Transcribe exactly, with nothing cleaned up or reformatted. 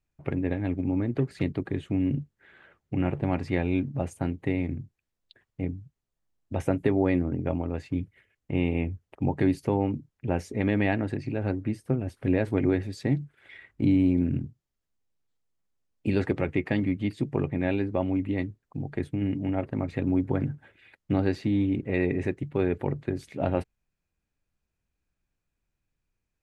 aprender en algún momento. Siento que es un, un arte marcial bastante, eh, bastante bueno, digámoslo así. Eh, como que he visto las M M A, no sé si las has visto, las peleas o el U F C, y, y los que practican Jiu-Jitsu por lo general les va muy bien, como que es un, un arte marcial muy buena. No sé si eh, ese tipo de deportes las has